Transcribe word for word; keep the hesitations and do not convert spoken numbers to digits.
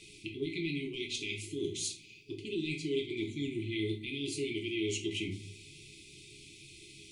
I recommend you watch that first. I'll put a link to it up in the corner here and also in the video description.